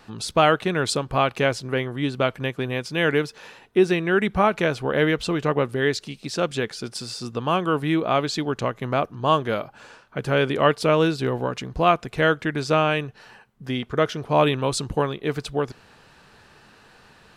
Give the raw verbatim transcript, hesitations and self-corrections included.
Spiraken, or Some Podcasts Conveying Reviews About Kinetically Enhanced Narratives, is a nerdy podcast where every episode we talk about various geeky subjects. It's, this is the manga review. Obviously, we're talking about manga. I tell you the art style is, the overarching plot, the character design, the production quality, and most importantly, if it's worth it.